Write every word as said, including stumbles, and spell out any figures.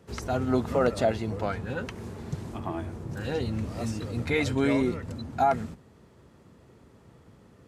Start to look for a charging point, huh? Uh-huh, yeah. Yeah, in, in, in case we are